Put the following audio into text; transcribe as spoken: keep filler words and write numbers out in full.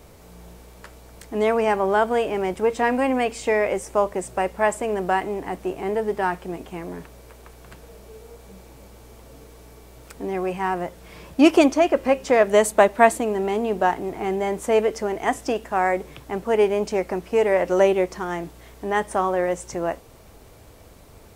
And there we have a lovely image, which I'm going to make sure is focused by pressing the button at the end of the document camera. And there we have it. You can take a picture of this by pressing the menu button and then save it to an S D card and put it into your computer at a later time. And that's all there is to it.